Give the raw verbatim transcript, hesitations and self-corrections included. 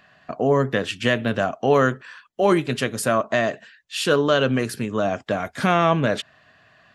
dot org. That's jegna dot org. Or you can check us out at shaletta makes me laugh dot com. That's